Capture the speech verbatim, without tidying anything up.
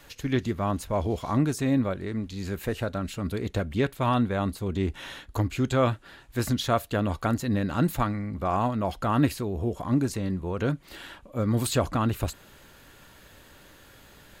Stühle, die waren zwar hoch angesehen, weil eben diese Fächer dann schon so etabliert waren, während so die Computerwissenschaft ja noch ganz in den Anfängen war und auch gar nicht so hoch angesehen wurde. Man wusste ja auch gar nicht, was